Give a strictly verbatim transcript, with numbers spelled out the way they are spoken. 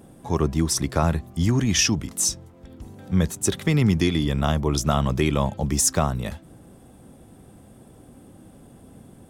ko rodil slikar Jurij Šubic. Med cerkvenimi deli je najbolj znano delo Obiskanje.